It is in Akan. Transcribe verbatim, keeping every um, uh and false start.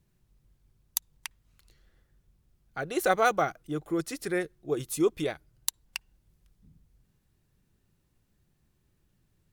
Addis Ababa yɛ kuro titire wɔ Ethiopia.